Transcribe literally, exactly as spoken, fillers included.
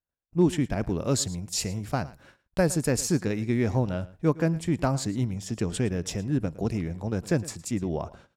陆续逮捕了二十名嫌疑犯。但是在事隔一个月后呢，又根据当时一名十九岁的前日本国铁员工的证词记录啊，